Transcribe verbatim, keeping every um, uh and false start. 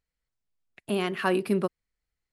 and how you can book